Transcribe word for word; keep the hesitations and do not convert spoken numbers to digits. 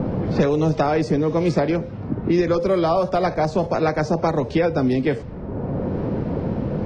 según nos estaba diciendo el comisario. Y del otro lado está la casa, la casa parroquial también, que